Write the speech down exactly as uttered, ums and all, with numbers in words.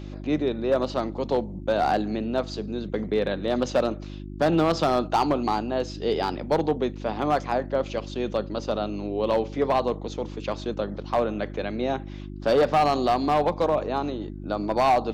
التفكير اللي هي مثلا كتب علم النفس بنسبة كبيرة، اللي هي مثلا فن مثلا التعامل مع الناس، إيه يعني برضه بتفهمك حاجات كده في شخصيتك مثلا، ولو في بعض القصور في شخصيتك بتحاول انك ترميها. فهي فعلا لما بقرا، يعني لما بقعد